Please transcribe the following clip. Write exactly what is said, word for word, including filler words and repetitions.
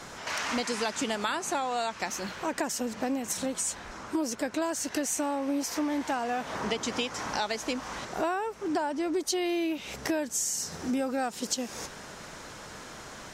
Mergeți la cinema sau acasă? Acasă, pe Netflix. Muzică clasică sau instrumentală. De citit? Aveți timp? A, da, de obicei cărți biografice.